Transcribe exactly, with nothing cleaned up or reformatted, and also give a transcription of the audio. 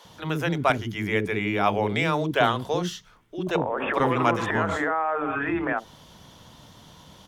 Δεν υπάρχει και ιδιαίτερη αγωνία, ούτε άγχος, ούτε προβληματισμός.